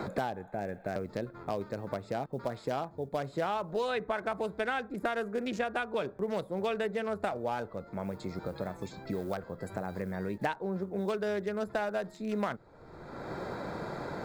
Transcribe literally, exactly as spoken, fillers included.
Tare, tare, tare, uite-l. A, uite-l, hop așa, hop așa, hop așa. Băi, parcă a fost penalti, s-a răzgândit și a dat gol. Frumos, un gol de genul ăsta. Walcott, mamă ce jucător a fost, știu eu, Walcott ăsta la vremea lui. Da, un, un gol de genul ăsta a dat și Man.